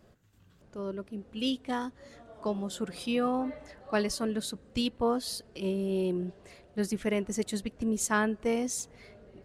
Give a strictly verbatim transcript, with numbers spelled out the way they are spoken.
Todo lo que implica, cómo surgió, cuáles son los subtipos, eh, los diferentes hechos victimizantes,